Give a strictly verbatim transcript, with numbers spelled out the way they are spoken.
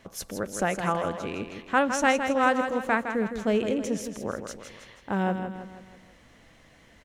sports psychology, how do psychological factors play into sports. Um,